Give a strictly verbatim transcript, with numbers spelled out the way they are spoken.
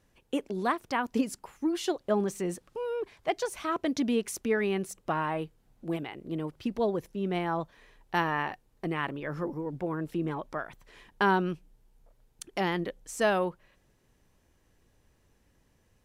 It left out these crucial illnesses mm, that just happen to be experienced by women, you know, people with female uh, anatomy or who, who were born female at birth. Um, and so